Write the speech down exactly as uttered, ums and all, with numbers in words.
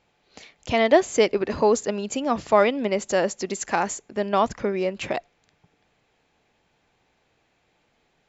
Canada said it would host a meeting of foreign ministers to discuss the North Korean threat